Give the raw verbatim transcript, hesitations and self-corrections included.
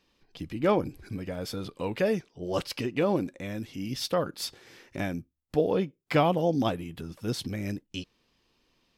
keep you going. And the guy says, okay, let's get going. And he starts. And boy, God almighty, does this man eat.